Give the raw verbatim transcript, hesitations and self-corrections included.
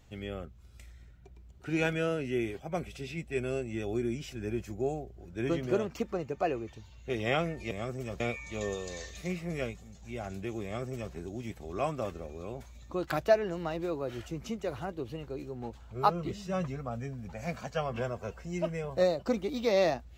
하면 그렇게 하면 이제 화반 교체 시기 때는 이제 오히려 이씨를 내려주고 내려주면 그럼 팁번이 더 빨리 오겠죠. 영양 영양생장 저 생식생장이 안 되고 영양생장 돼서 우직이 더 올라온다 하더라고요. 그 가짜를 너무 많이 배워가지고 지금 진짜가 하나도 없으니까 이거 뭐 앞뒤 시장한 지 얼마 안 됐는데 맨 가짜만 배워놓고 큰일이네요. 예, 네, 그러니까 이게